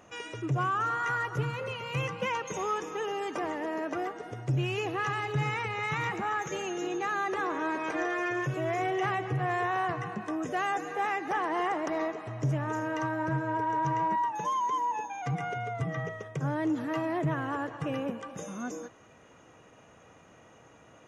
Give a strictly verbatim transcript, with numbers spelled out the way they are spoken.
बाझनी के पुत जब दिहले हो दीनानाथ, खेलत कूदत घर जा। अन्हरा के आँख